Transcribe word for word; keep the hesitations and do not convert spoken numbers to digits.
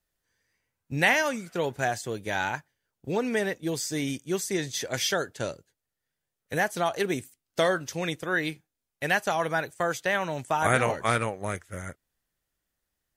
Now you throw a pass to a guy. One minute you'll see you'll see a, a shirt tug, and that's an it'll be third and twenty-three, and that's an automatic first down on five I yards. don't I don't like that.